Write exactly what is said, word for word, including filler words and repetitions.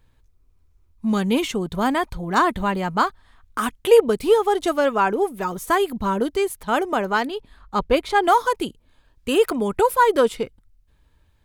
મને શોધવાના થોડા અઠવાડિયામાં આટલી બધી અવરજવરવાળું વ્યાવસાયિક ભાડુતી સ્થળ મળવાની અપેક્ષા નહોતી તે એક મોટો ફાયદો છે.